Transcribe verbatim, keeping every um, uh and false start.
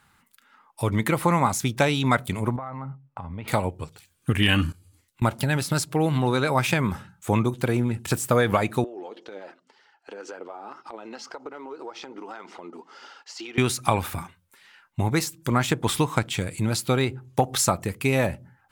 Od mikrofonu vás vítají Martin Urban a Michal Oplt. Dobrý den. Martine, my jsme spolu mluvili o vašem fondu, který představuje vlajkovou loď, to je rezerva, ale dneska budeme mluvit o vašem druhém fondu, Sirius Alpha. Mohl bys pro naše posluchače, investory, popsat, jaký je